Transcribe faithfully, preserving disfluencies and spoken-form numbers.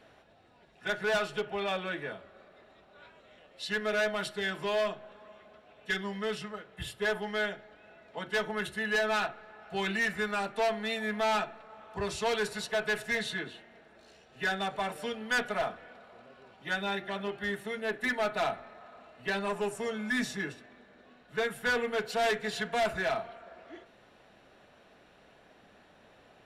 Δεν χρειάζονται πολλά λόγια. Σήμερα είμαστε εδώ και νομίζουμε, πιστεύουμε ότι έχουμε στείλει ένα πολύ δυνατό μήνυμα προς όλες τις κατευθύνσεις για να πάρθουν μέτρα, για να ικανοποιηθούν αιτήματα, για να δοθούν λύσεις. Δεν θέλουμε τσάι και συμπάθεια.